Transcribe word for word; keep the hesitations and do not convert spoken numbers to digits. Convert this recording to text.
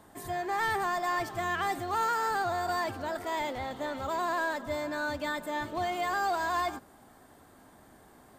سماها الاشتعد وركب الخيل ثمرات ناقته ويا واجد